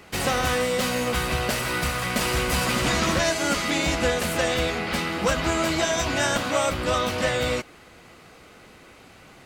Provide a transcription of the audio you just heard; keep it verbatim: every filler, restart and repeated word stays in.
Time will never be the same when we're young and rock all day.